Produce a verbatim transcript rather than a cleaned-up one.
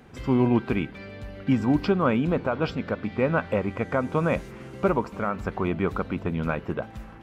u lutriji. Izvučeno je ime tadašnjeg kapitena Erika Cantone, prvog stranca koji je bio kapitan Uniteda.